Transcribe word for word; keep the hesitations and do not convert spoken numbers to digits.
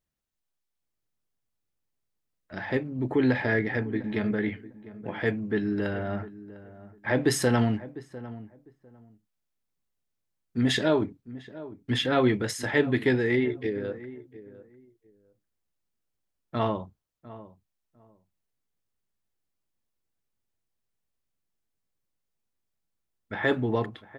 احب كل حاجه، احب الجمبري واحب ال احب السلمون. مش قوي، مش قوي، بس احب كده ايه. اه. بحبه برضه.